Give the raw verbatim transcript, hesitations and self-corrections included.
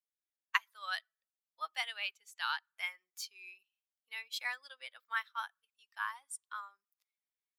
I thought, what better way to start than to, you know, share a little bit of my heart with you guys. Um,